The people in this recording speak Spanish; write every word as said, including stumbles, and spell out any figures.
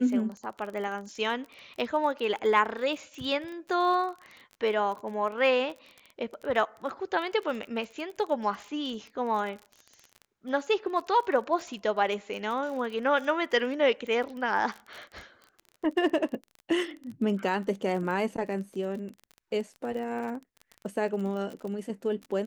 Ujú. segunda esa parte de la canción. Es como que la, la resiento, pero como re. es- Pero justamente pues me, me siento como así, como, eh, no sé, es como todo a propósito parece, ¿no? Como que no, no me termino de creer nada. Me encanta, es que además esa canción es para, o sea, como, como dices tú, el puente